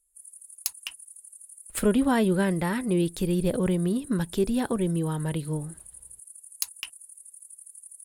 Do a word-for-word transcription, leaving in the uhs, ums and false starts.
Bũrũri wa Uganda nĩ wĩkĩrĩire ũrĩmi makĩria ũrĩmi wa marigũ.